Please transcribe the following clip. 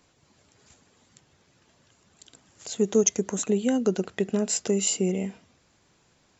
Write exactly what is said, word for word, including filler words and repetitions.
цветочки после ягодок пятнадцатая серия